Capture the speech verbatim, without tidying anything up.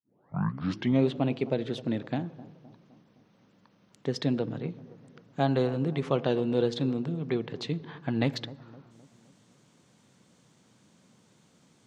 ஸ்ட்ரிங்காக use பண்ணி keeper choose பண்ணியிருக்கேன், டெஸ்ட்ன்ற மாதிரி. அண்ட் இது வந்து டிஃபால்ட்டாக இது வந்து ரெஸ்ட்னு வந்து இப்படி விட்டாச்சு. And next